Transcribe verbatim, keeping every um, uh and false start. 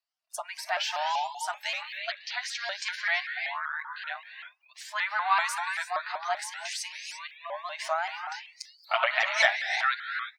something special, something like texturally different, or, you know, flavor-wise, something more complex and interesting than you would normally find. I like that.